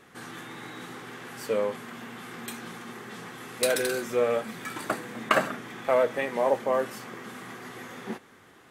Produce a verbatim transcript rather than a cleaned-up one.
So that is uh, how I paint model parts.